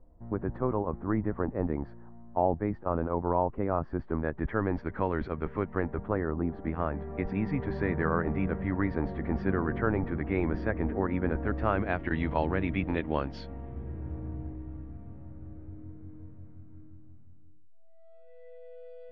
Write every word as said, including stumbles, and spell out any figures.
with a total of three different endings, all based on an overall chaos system that determines the colors of the footprint the player leaves behind. It's easy to say there are indeed a few reasons to consider returning to the game a second or even a third time after you've already beaten it once.